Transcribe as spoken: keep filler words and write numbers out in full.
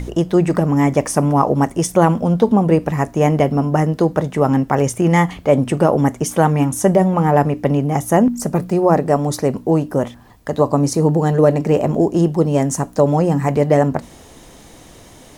Itu juga mengajak semua umat Islam untuk memberi perhatian dan membantu perjuangan Palestina dan juga umat Islam yang sedang mengalami penindasan seperti warga Muslim Uighur. Ketua Komisi Hubungan Luar Negeri M U I Bunian Saptomo yang hadir dalam